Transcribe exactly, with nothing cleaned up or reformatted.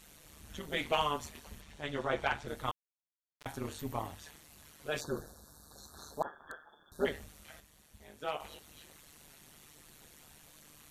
Two big bombs, and you're right back to the comp after those two bombs. Let's do it. One, three. Hands up.